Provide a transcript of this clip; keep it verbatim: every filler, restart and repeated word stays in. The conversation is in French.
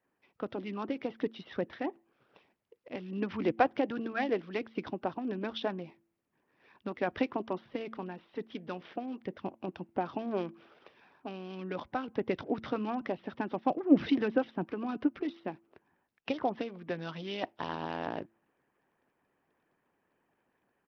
Quand on lui demandait qu'est-ce que tu souhaiterais, elle ne voulait pas de cadeau de Noël, elle voulait que ses grands-parents ne meurent jamais. Donc après, quand on sait qu'on a ce type d'enfant, peut-être en, en tant que parent, on, on leur parle peut-être autrement qu'à certains enfants, ou on philosophe simplement un peu plus. Quel conseil vous donneriez à